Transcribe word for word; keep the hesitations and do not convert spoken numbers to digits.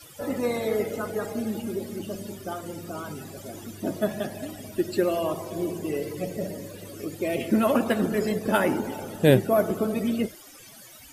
Che ci abbia quindici diciassette venti anni, se ce l'ho scritte, ok, una volta mi presentai, eh. ricordi, con degli